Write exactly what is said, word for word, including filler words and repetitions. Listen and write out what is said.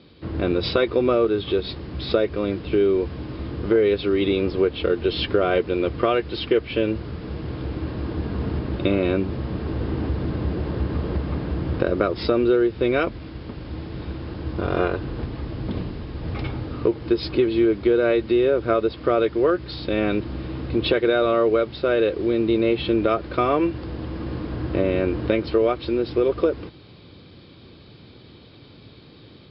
And the cycle mode is just cycling through various readings which are described in the product description, and that about sums everything up. Uh, hope this gives you a good idea of how this product works, and you can check it out on our website at windy nation dot com. And thanks for watching this little clip.